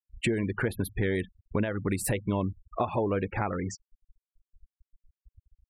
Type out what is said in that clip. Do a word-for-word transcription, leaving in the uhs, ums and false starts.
during the Christmas period when everybody's taking on a whole load of calories.